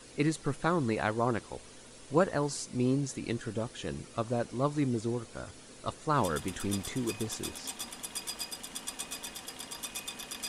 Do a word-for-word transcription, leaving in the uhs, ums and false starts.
It is profoundly ironical. What else means the introduction of that lovely mazurka, a flower between two abysses?